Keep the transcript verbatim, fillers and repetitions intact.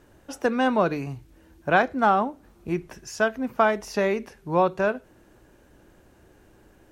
The memory. Right now, it signified shade, water.